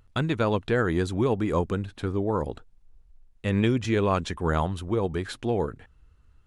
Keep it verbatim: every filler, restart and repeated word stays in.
Undeveloped areas will be opened to the world, and new geologic realms will be explored.